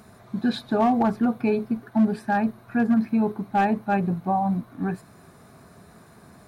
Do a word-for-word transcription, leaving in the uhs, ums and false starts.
The store was located on the site presently occupied by the Barn Restaurant.